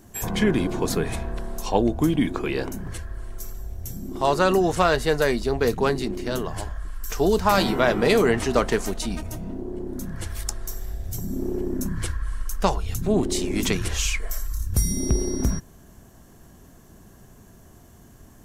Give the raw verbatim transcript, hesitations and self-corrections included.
支离破碎，毫无规律可言。好在陆犯现在已经被关进天牢，除他以外，没有人知道这副寄语。倒也不急于这一时。